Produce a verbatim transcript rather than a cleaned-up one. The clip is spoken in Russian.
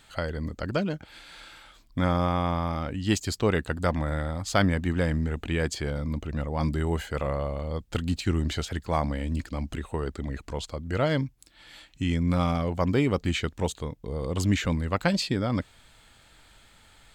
хайринг и так далее. Есть история, когда мы сами объявляем мероприятие, например, One Day Offer, таргетируемся с рекламой, они к нам приходят, и мы их просто отбираем. И на One Day, в отличие от просто размещенной вакансии, да,